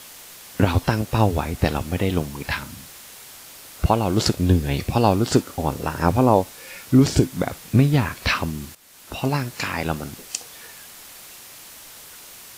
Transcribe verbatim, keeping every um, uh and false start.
เราตั้งเป้าไว้แต่เราไม่ได้ลงมือทำเพราะเรารู้สึกเหนื่อยเพราะเรารู้สึกอ่อนล้าเพราะเรารู้สึกแบบไม่อยากทำเพราะร่างกายเรามัน